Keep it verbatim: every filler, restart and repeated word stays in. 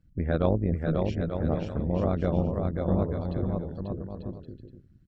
We had all the information. We had all the information from Moraga, Moraga, Moraga, to mother, to mother, to